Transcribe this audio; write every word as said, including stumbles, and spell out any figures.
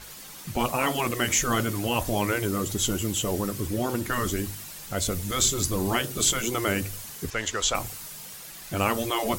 But I wanted to make sure I didn't waffle on any of those decisions, so when it was warm and cozy, I said, this is the right decision to make if things go south. And I will know what